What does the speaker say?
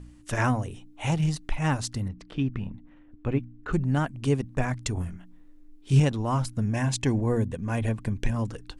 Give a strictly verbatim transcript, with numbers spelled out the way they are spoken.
Valley had his past in its keeping, but it could not give it back to him. He had lost the master word that might have compelled it.